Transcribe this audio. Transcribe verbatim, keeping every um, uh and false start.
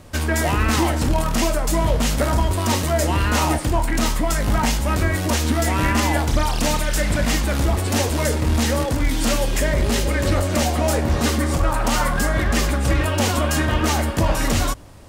Wow. One for the road, and I'm on my way. Wow. I was smoking a chronic like my name was Dre. Wow. Give me about one and they taking the doctor away. Your weed's okay, but it just don't call it. If it's not high grade, you can see how I'm touching. I'm like fucking.